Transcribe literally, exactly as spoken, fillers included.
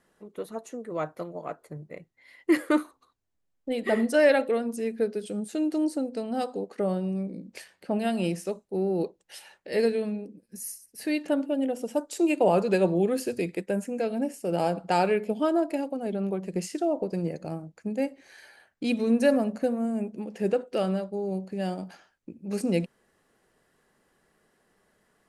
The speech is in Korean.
또 사춘기 왔던 것 같은데. 이 남자애라 그런지 그래도 좀 순둥순둥하고 그런 경향이 있었고 애가 좀 스 스윗한 편이라서 '사춘기가 와도 내가 모를 수도 있겠다.'는 생각은 했어. 나 나를 이렇게 화나게 하거나 이러는 걸 되게 싫어하거든 얘가. 근데 이 문제만큼은 뭐 대답도 안 하고 그냥 무슨 얘기